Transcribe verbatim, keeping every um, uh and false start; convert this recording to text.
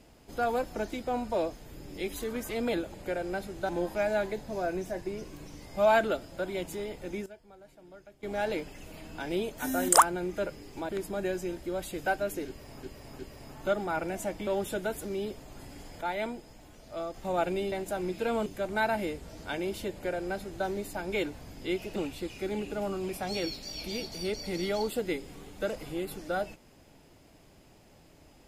वर प्रतिपंप एकशे वीस M L शेतकऱ्यांना सुद्धा मोकळ्या जागेत फवारणीसाठी फवारलं तर याचे रिझल्ट मला शंभर टक्के मिळाले। आणि आता यानंतर मध्ये असेल किंवा शेतात असेल तर मारण्यासाठी औषधच मी कायम फवारणी यांचा मित्र म्हणून करणार आहे। आणि शेतकऱ्यांना सुद्धा मी सांगेल, एक इथून शेतकरी मित्र म्हणून मी सांगेल की हे फेरी औषधे तर हे सुद्धा